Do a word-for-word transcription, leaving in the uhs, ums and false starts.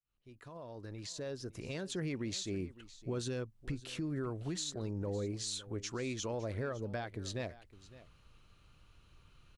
He called and he says that the answer he received was a peculiar whistling noise which raised all the hair on the back of his neck.